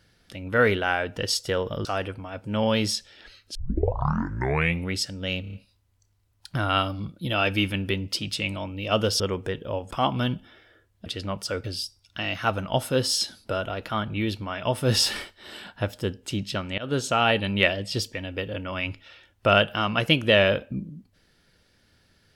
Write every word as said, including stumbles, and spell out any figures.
very loud. There's still a side of my noise. It's annoying recently. Um, you know, I've even been teaching on the other little bit of apartment, which is not so because I have an office, but I can't use my office. I have to teach on the other side. And yeah, it's just been a bit annoying. But um, I think they're